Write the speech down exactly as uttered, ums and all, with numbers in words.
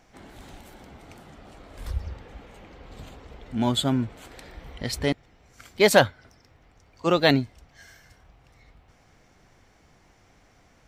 मौसम यस्तै के छ कुरोकानी